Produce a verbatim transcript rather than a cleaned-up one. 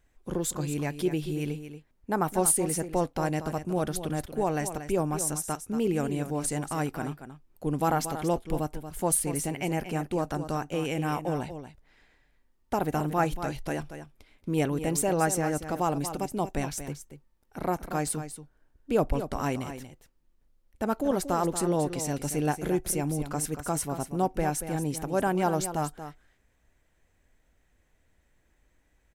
Ruskohiili ja kivihiili. Nämä fossiiliset polttoaineet ovat muodostuneet kuolleista biomassasta miljoonien vuosien aikana. Kun varastot loppuvat, fossiilisen energian tuotantoa ei enää ole. Tarvitaan vaihtoehtoja. Mieluiten sellaisia, jotka valmistuvat nopeasti. Ratkaisu: biopolttoaineet. Tämä kuulostaa aluksi loogiselta, sillä rypsi ja muut kasvit kasvavat nopeasti ja niistä voidaan jalostaa